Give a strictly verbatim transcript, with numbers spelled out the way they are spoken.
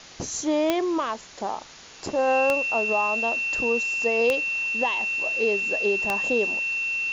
She must turn around to see Life. Is it him?